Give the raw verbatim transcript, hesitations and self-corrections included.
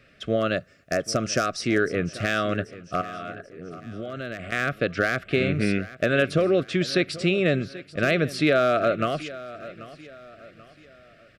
It's one at, at some shops here in town, uh, one and a half at DraftKings, mm-hmm. and then a total of two sixteen, and, and I even see a, an off